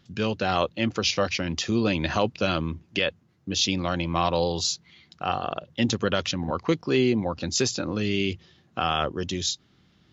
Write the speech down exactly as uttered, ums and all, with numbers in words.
built out infrastructure and tooling to help them get machine learning models uh, into production more quickly, more consistently, uh, reduce